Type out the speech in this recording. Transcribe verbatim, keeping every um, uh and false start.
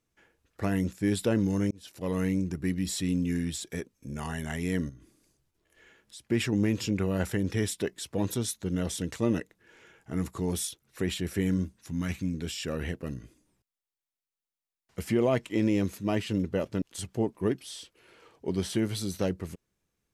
playing Thursday mornings following the B B C News at nine a m. Special mention to our fantastic sponsors, the Nelson Clinic, and of course Fresh F M for making this show happen. If you like any information about the support groups or the services they provide,